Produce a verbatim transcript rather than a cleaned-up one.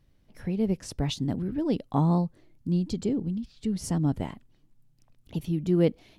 creative expression that we really all need to do. We need to do some of that. If you do it